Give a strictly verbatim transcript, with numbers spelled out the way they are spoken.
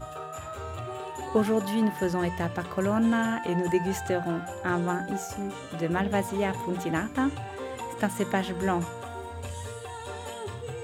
Aujourd'hui, nous faisons étape à Colonna et nous dégusterons un vin issu de Malvasia Puntinata. C'est un cépage blanc